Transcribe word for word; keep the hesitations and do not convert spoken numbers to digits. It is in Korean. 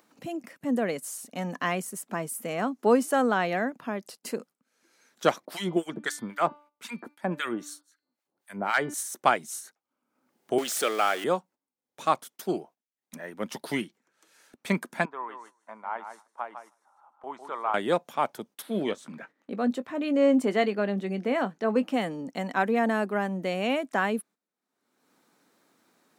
Pink Panthers and Ice Spice의 Boys a Liar Part 투. 자, 구 위 곡을 듣겠습니다. Pink Panthers and Ice Spice, Boys a Liar Part 투. 네, 이번 주 구 위 Pink Panthers and Ice Spice, Boys a Liar Part 투였습니다. 이번 주 팔 위는 제자리 걸음 중인데요. The Weeknd and Ariana Grande의 Dive